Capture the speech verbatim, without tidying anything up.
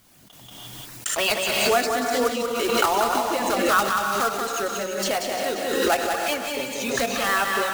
answer questions for you. It all depends on how you purpose your mini chat too. Like, for instance, you can have them